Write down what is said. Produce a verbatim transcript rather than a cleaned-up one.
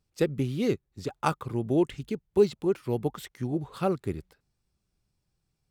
ژےٚ بیہیہِ زِ اکھ روبوٹ ہیٚکہ پٔزۍ پٲٹھۍ روبکس کیوب حل کٔرتھ؟